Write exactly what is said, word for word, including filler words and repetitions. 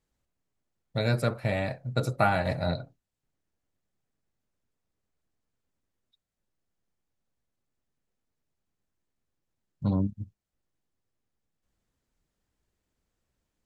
มันก็จะแพ้ก็จะตายอ่าอืม